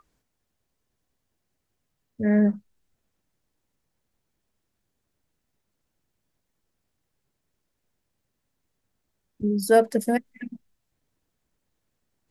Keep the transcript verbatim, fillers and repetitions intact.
مم. بالظبط فهمت.